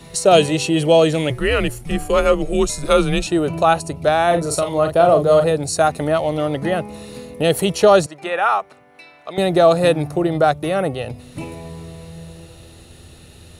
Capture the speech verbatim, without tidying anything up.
Those issues while he's on the ground. If, if I have a horse that has an issue with plastic bags or something like that, I'll go ahead and sack him out when they're on the ground. Now if he tries to get up, I'm going to go ahead and put him back down again.